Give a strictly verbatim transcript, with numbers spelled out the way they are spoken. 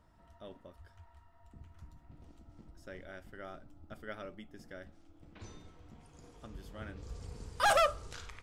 Oh fuck. It's like I forgot I forgot how to beat this guy. I'm just running.